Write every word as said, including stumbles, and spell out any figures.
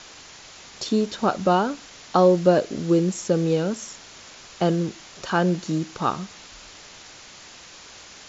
Tee Tua Ba Albert Winsemius and Tan Gee Paw